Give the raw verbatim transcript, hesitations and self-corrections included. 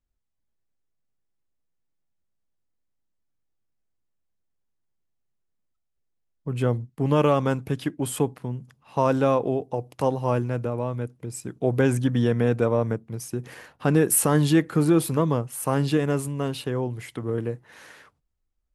Hocam buna rağmen peki Usopp'un hala o aptal haline devam etmesi, obez gibi yemeye devam etmesi. Hani Sanji'ye kızıyorsun ama Sanji en azından şey olmuştu böyle.